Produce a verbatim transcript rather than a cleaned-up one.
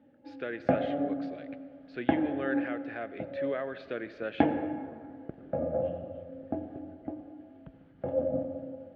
study session looks like. So you will learn how to have a two-hour study session